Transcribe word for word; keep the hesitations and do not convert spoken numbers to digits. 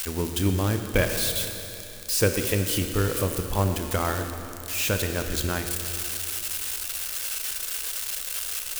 I will do my best, said the innkeeper of the Pont du Gard, shutting up his knife.